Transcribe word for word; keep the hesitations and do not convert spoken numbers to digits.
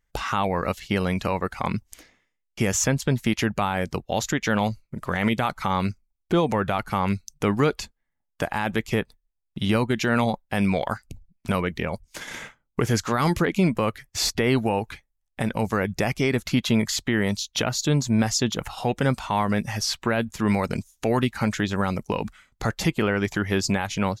power of healing to overcome. He has since been featured by The Wall Street Journal, Grammy dot com, Billboard dot com, The Root, The Advocate, Yoga Journal, and more. No big deal. With his groundbreaking book, Stay Woke, and over a decade of teaching experience, Justin's message of hope and empowerment has spread through more than forty countries around the globe, particularly through his national